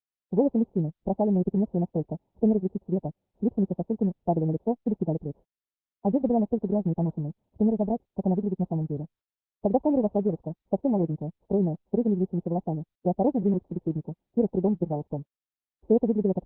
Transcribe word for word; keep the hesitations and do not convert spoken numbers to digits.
Волосы мужчины, просаленные и потемневшие настолько, что не различить цвета, слипшимися сосульками падали на лицо и достигали плеч. Одежда была настолько грязной и поношенной, что не разобрать, как она выглядит на самом деле. Когда в камеру вошла девушка, совсем молоденькая, стройная, с рыжими вьющимися волосами, и осторожно двинулась к собеседнику, Кира с трудом сдержала стон. Все это выглядело как